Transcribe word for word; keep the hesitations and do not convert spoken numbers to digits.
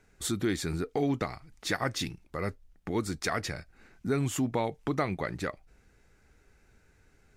是对婶婶殴打、夹紧，把她脖子夹起来，扔书包，不当管教。